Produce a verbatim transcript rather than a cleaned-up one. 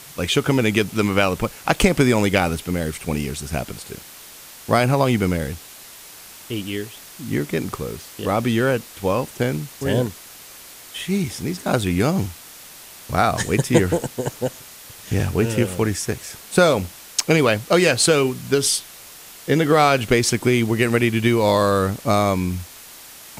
Like, she'll come in and give them a valid point. I can't be the only guy that's been married for twenty years this happens to. Ryan, how long have you been married? Eight years. You're getting close. Yeah. Robbie, you're at twelve, ten? ten. Jeez, and these guys are young. Wow, wait till you're... yeah, wait till you're forty-six. So, anyway. Oh, yeah, so this... In the garage, basically, we're getting ready to do our... Um,